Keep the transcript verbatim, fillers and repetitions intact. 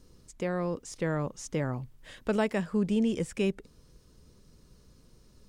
Sterile, sterile, sterile. But like a Houdini escape